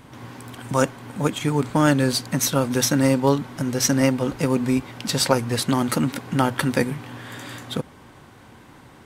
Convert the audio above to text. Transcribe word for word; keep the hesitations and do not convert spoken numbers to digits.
But what you would find is, instead of this enabled and this enabled, it would be just like this, non-conf not configured.